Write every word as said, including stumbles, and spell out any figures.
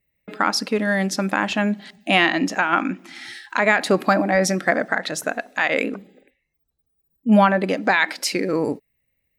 prosecutor in some fashion. And um, I got to a point when I was in private practice that I wanted to get back to